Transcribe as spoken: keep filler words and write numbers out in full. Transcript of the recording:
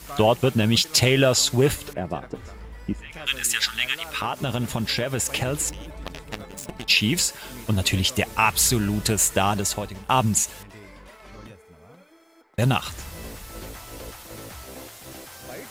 Dort wird nämlich Taylor Swift erwartet. Die Sängerin ist ja schon länger die Partnerin von Travis Kelce, Chiefs und natürlich der absolute Star des heutigen Abends, der Nacht.